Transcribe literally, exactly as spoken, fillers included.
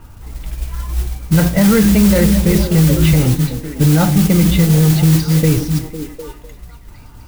Not everything that is space can be changed, but nothing can be changed into space.